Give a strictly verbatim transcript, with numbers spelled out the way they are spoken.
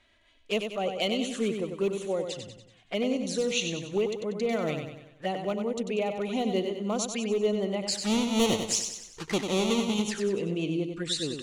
If by any freak of good fortune, any exertion of wit or daring, that one were to be apprehended, it must be within the next few minutes. It could only be through immediate pursuit.